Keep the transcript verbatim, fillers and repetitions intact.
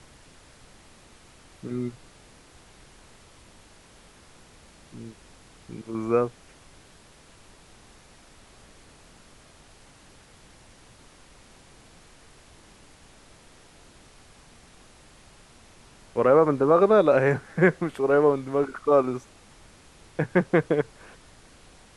مم. مم. بالظبط. قريبة من دماغنا؟ لا، هي مش قريبة من دماغي خالص.